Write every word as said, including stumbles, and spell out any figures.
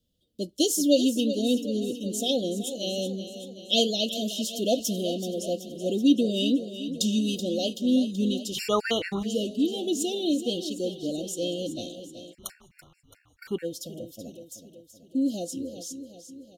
But this is what you've been going through in silence, and I liked how she stood up to him. I was like, what are we doing? Do you even like me? You need to show it. And he's like, you never said anything. She goes, well, I'm saying it now. Kudos to her for that. Who has yours?